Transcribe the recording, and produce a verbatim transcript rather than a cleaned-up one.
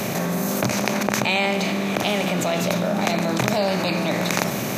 And Anakin's lightsaber. I am a really big nerd.